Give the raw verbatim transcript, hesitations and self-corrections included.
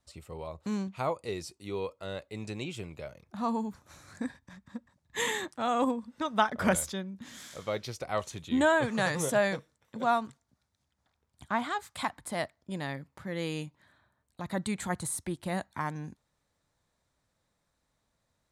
ask you for a while. Mm. How is your uh, Indonesian going? Oh, oh, not that question. Oh, no. Have I just outed you? No, no. So, well, I have kept it, you know, pretty. Like I do try to speak it, and